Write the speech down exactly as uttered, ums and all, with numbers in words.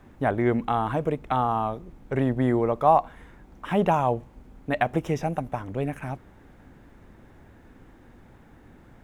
อย่าลืมให้บริการรีวิวแล้วก็ให้ดาวในแอปพลิเคชันต่างๆด้วยนะครับ